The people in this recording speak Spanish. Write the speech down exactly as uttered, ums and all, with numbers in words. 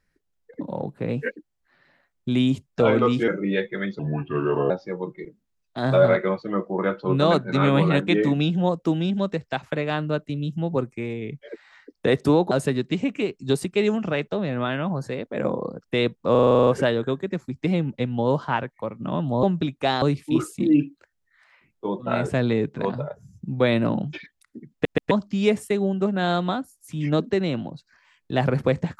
Ok. Listo, Ay, no listo. se ría, es que me hizo mucha gracia porque la verdad Ajá. que no se me ocurre No, absolutamente me nada con imagino la que tú Y. mismo, tú mismo te estás fregando a ti mismo porque te estuvo, o sea, yo te dije que yo sí quería un reto, mi hermano José, pero te, o sea, yo creo que te fuiste en, en modo hardcore, ¿no? En modo complicado, difícil Uy, con total, esa letra. total. Bueno, tenemos diez segundos nada más. Si no tenemos las respuestas